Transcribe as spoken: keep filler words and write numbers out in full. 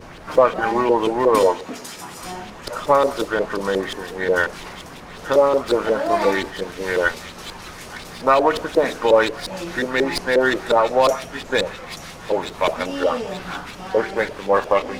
Fucking rule the world. Tons of information here. Tons of information here. Now what you think, boys? Freemasonry's got what you think? Holy fuck, I'm drunk. Let's make some more fucking